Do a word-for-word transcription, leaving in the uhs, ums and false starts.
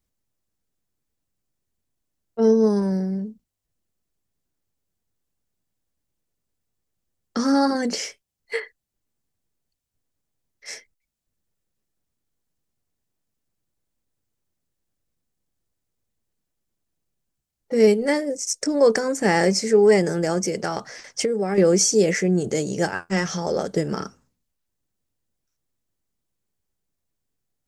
嗯，哦，这对，那通过刚才，其实我也能了解到，其实玩儿游戏也是你的一个爱好了，对吗？